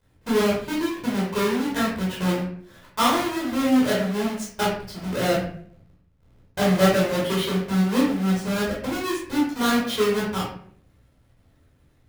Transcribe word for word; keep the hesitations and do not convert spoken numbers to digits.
who are hidden in a golden aperture, arguably advance up to the earth. Another magician who lived in the sun always eats my children up.